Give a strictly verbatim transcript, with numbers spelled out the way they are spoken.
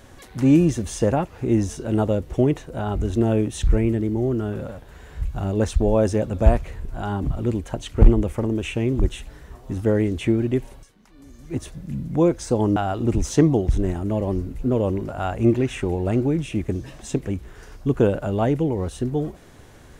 The ease of setup is another point. Uh, there's no screen anymore, no uh, uh, less wires out the back, um, a little touch screen on the front of the machine, which is very intuitive. It works on uh, little symbols now, not on, not on uh, English or language. You can simply look at a, a label or a symbol.